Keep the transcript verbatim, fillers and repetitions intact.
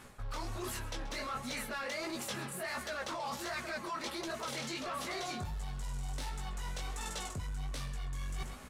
Konkurs, temat jest na remix. Zajawka na koło, czy jakakolwiek inna pasja gdzieś ma świeci.